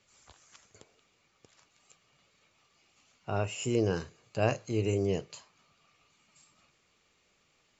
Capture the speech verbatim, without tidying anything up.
афина да или нет